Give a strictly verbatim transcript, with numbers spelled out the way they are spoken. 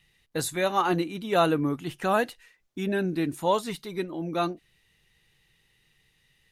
Es wäre eine ideale Möglichkeit, ihnen den vorsichtigen Umgang